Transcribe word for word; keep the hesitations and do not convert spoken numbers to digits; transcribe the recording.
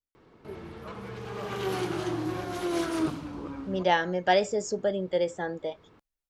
Mira, me parece súper interesante.